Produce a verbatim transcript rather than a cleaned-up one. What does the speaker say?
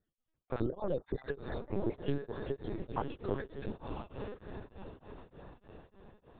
a lot of